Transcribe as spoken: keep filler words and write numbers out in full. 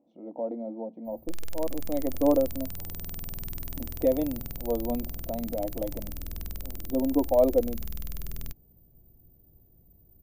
recording I was watching office, और उसमें एक एपिसोड है उसमें Kevin was once trying to act like an, जब उनको कॉल करनी